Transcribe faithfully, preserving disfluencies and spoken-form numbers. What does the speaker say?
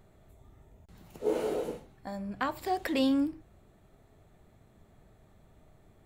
And after clean,